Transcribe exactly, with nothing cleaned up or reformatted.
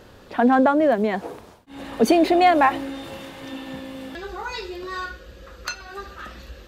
尝尝当地的面。我请你吃面吧。馒头也行啊。